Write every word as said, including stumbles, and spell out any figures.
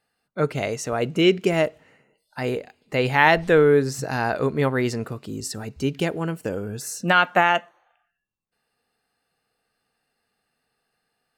Okay, so I did get, I they had those uh, oatmeal raisin cookies, so I did get one of those. Not that.